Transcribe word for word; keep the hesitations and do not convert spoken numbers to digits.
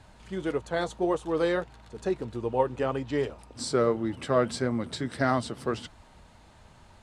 Fugitive task force were there to take him to the Martin County Jail. So we charged him with two counts of first